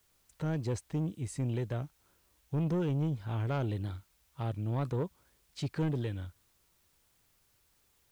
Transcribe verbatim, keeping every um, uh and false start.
ᱛᱟ ᱡᱟᱹᱥᱛᱤᱧ ᱤᱥᱤᱱ ᱞᱮᱫᱟ ᱩᱱᱫᱚ ᱤᱧᱤᱧ ᱦᱟᱦᱟᱲᱟᱜ ᱞᱮᱱᱟ ᱟᱨ ᱱᱚᱶᱟ ᱫᱚ ᱪᱤᱠᱟᱹᱲ ᱞᱮᱱᱟ ᱾